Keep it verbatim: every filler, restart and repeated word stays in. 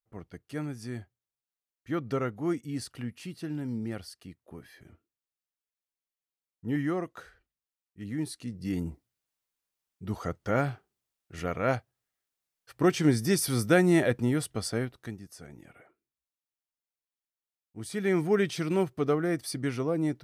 Порто Кеннеди пьет дорогой и исключительно мерзкий кофе. Нью-Йорк, июньский день. Духота, жара. Впрочем, здесь, в здании, от нее спасают кондиционеры. Усилием воли Чернов подавляет в себе желание